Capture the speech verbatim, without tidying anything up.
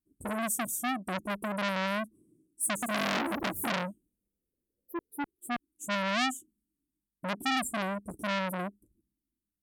Pour aller chercher dans ton corps de maman ce foulard parfumé. Tu allonges, replie le foulard pour qu'il enveloppe.